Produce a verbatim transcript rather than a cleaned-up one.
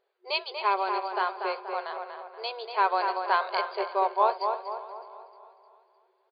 نمی توانستم فکر کنم. نمی توانستم اتفاقات